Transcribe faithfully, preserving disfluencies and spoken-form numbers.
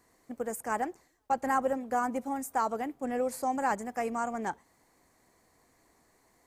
പുരസ്കാരം പത്തനാപുരം ഗാന്ധിഭവൻ സ്ഥാപകൻ പുനലൂർ സോമരാജന് കൈമാറുമെന്ന്